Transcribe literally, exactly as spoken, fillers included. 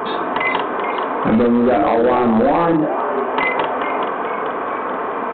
And then we got a one one.